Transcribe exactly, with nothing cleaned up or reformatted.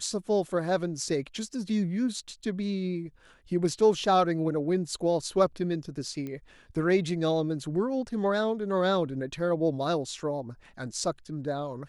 merciful for heaven's sake, just as you used to be. He was still shouting when a wind squall swept him into the sea. The raging elements whirled him round and around in a terrible maelstrom and sucked him down.